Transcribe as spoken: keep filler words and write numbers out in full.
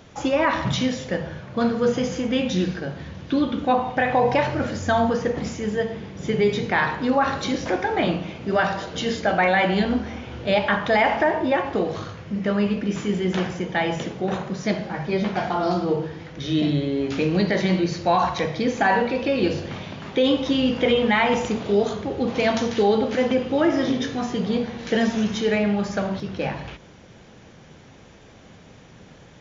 Se é artista, quando você se dedica, tudo, para qualquer profissão você precisa se dedicar. E o artista também. E o artista bailarino é atleta e ator. Então ele precisa exercitar esse corpo sempre. Aqui a gente está falando de... Tem muita gente do esporte aqui, sabe o que, que é isso. Tem que treinar esse corpo o tempo todo para depois a gente conseguir transmitir a emoção que quer.